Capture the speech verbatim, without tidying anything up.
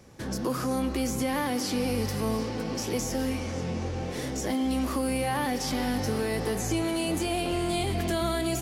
С бухлом пиздячит волк с лисой, за ним хуячат в этот зимний день.